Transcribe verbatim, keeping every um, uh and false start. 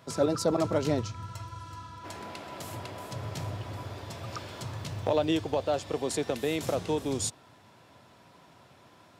Excelente semana pra gente. Olá, Nico. Boa tarde para você também, para todos.